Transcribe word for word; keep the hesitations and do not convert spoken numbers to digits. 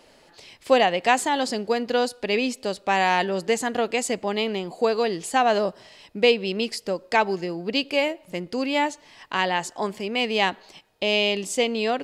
Fuera de casa, los encuentros previstos para los de San Roque se ponen en juego el sábado. Baby mixto Cabu de Ubrique, Centurias, a las once y media. El senior